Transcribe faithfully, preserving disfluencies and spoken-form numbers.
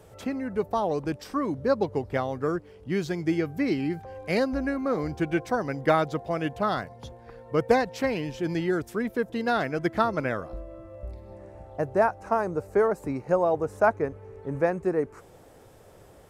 continued to follow the true biblical calendar using the Aviv and the new moon to determine God's appointed times. But that changed in the year three fifty-nine of the Common Era. At that time, the Pharisee Hillel the Second invented a